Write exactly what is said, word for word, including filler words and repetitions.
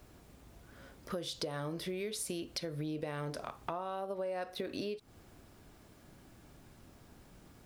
Push down through your seat to rebound all the way up through each